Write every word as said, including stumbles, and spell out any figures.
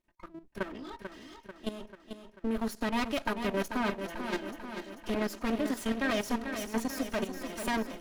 Eh, me gustaría que, aunque no estaba que nos cuentes acerca de eso, porque se me hace súper interesante.